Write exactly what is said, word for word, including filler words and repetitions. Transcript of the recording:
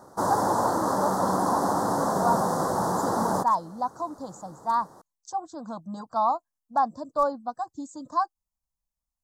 Chuyện mùa giải là không thể xảy ra trong trường hợp nếu có bản thân tôi và các thí sinh khác